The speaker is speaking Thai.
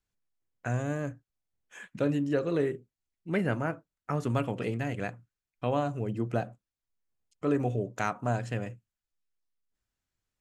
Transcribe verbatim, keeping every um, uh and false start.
อ่าดอนจินเจียวก็เลยไม่สามารถเอาสมบัติของตัวเองได้อีกแล้วเพราะว่าหัวยุบแล้วก็เลยโมโหกราฟมากใช่ไหม